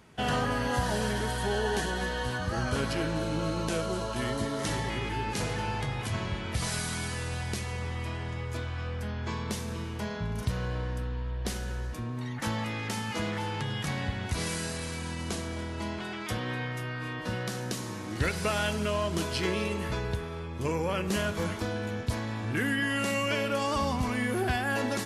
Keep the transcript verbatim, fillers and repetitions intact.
Long before the legend ever did. Goodbye, Norma Jean, though I never knew you at all. You had the